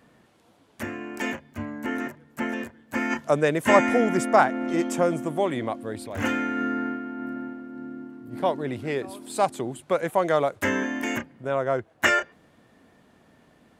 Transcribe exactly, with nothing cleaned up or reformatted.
And then if I pull this back, it turns the volume up very slowly. You can't really hear, it's subtle, but if I go like, then I go.